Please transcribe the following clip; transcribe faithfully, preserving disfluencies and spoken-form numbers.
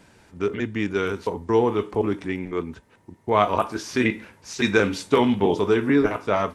that maybe the sort of broader public in England would quite like to see see them stumble. So they really have to have